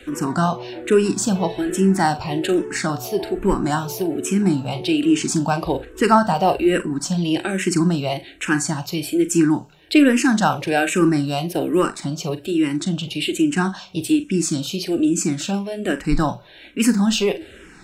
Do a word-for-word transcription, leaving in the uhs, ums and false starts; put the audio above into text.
走高，周一现货黄金在盘中首次突破每盎司五千美元这一历史性关口，最高达到约五千零二十九美元，创下最新的纪录。这一轮上涨主要受美元走弱、全球地缘政治局势紧张以及避险需求明显升温的推动。与此同时，